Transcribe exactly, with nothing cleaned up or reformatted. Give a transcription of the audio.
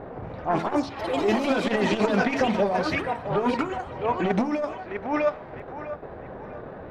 en France, et nous on a fait les Jeux Olympiques en Provence. Donc les boules, les boules, les boules.